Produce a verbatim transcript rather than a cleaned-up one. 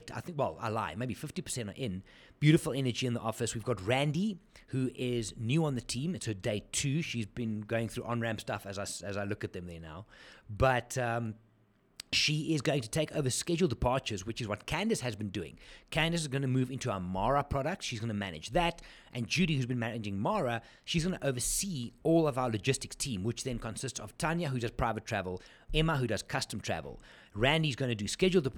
I think, well, I lie, maybe fifty percent are in. Beautiful energy in the office. We've got Randy, who is new on the team. It's her day two. She's been going through on-ramp stuff as I, as I look at them there now. But um, she is going to take over scheduled departures, which is what Candace has been doing. Candace is going to move into our Mara product. She's going to manage that. And Judy, who's been managing Mara, she's going to oversee all of our logistics team, which then consists of Tanya, who does private travel, Emma, who does custom travel. Randy's going to do scheduled